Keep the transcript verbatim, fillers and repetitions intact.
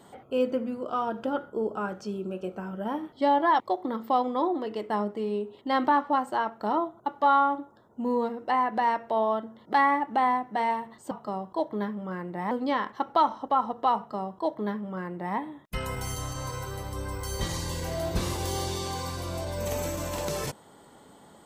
A W R dot org ไม่เกตาวระยอรับกกนาฟองโนไม่เกตาวตีนำบาพวาสอับก็อปองมัวบาบาปอนบาบาบาสกอกกนางมานระตุเนี่ยฮัปปอฮัปปอฮัปปอกกกนางมานระ